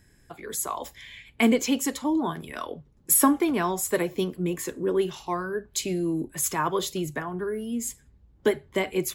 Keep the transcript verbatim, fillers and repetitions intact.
of yourself. And it takes a toll on you. Something else that I think makes it really hard to establish these boundaries, but that it's